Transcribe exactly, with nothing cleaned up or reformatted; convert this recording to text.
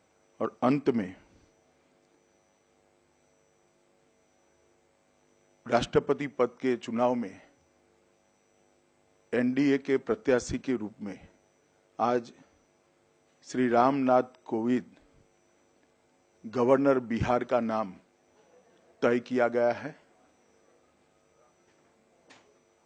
और अंत में राष्ट्रपति पद के चुनाव में एनडीए के प्रत्याशी के रूप में आज श्री रामनाथ कोविंद गवर्नर बिहार का नाम तय किया गया है।